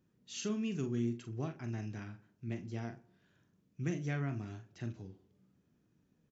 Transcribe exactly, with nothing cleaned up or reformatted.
Show me the way to Wat Ananda Metyarama Temple.